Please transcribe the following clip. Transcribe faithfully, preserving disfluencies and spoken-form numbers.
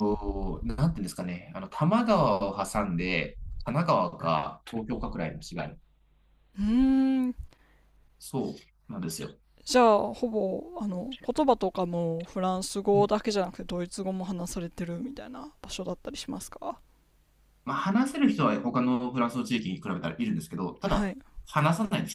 と、なんていうんですかね、あの、多摩川を挟んで、神奈川か東京かくらいの違い。うーん。そうなんですよ。じゃあ、ほぼ、あの、言葉とかもフランス語だけじゃなくてドイツ語も話されてるみたいな場所だったりしますか？まあ、話せる人は他のフランスの地域に比べたらいるんですけど、ただ、はい。話さないです。